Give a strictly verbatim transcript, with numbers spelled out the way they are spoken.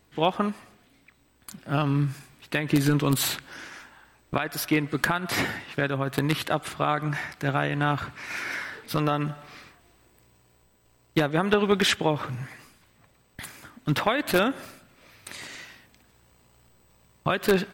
gesprochen. Ähm, ich denke, die sind uns weitestgehend bekannt. Ich werde heute nicht abfragen, der Reihe nach, sondern ja, wir haben darüber gesprochen. Und heute, heute